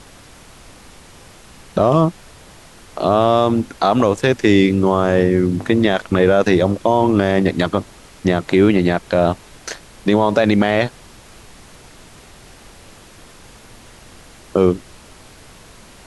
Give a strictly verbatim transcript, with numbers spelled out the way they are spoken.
Đó. Ờ, Ẩm Độ, thế thì ngoài cái nhạc này ra thì ông có nghe nhạc Nhật không? Nhạc kiểu nhạc nhạc ờ, liên quan tới anime á. Ừ.